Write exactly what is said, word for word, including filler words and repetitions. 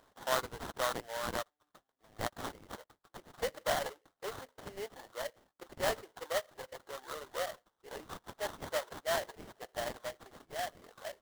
part of the starting lineup next season. If you think about it, they've been too injured, right? If the guy can connect and done really well, you know, you can't be starting with a guy that he's got dynamite when you get out here, right?